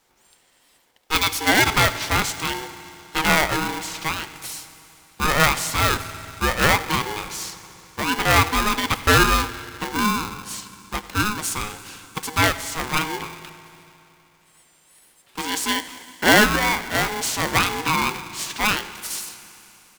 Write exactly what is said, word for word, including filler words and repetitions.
And it's all about trusting in our own strengths. We're our self, we're our goodness. Even our ability to follow the rules, like Peter said, it's about surrender. Because you see, all your own surrender strengths